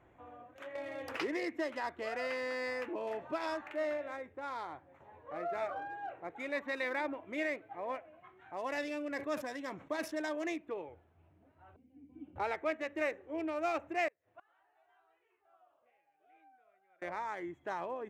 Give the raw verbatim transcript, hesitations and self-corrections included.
Y dice, ya queremos pastel, ahí está. Ahí está. Aquí le celebramos. Miren, ahora, ahora digan una cosa, digan, pásela bonito. A la cuenta de tres. Uno, dos, tres. Qué lindo, señores. Ahí está, hoy.